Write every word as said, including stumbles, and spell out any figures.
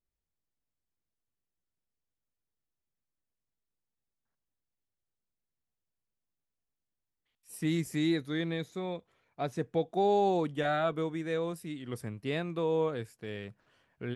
Sí, sí, estoy en eso. Hace poco ya veo videos y, y los entiendo. Este,